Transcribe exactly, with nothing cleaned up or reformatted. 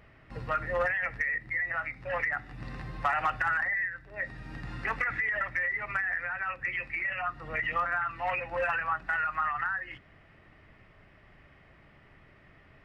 los partidos de ellos que tienen la victoria para matar a la gente. Entonces, yo prefiero que ellos me hagan lo que ellos quieran, porque yo no les voy a levantar la mano a nadie.